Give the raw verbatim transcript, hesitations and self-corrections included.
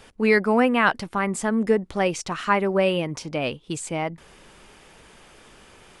"We are going out to find some good place to hide away in today," he said.